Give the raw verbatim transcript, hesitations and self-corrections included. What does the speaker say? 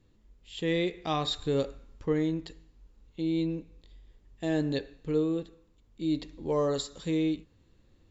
She asked Prince in and proved it was he.